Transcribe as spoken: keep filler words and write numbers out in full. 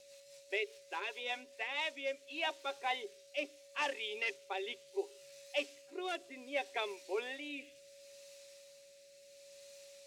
Bestaviem tēviem iepakaļ es arī nepaliku. Es kroti niekam bullīšu.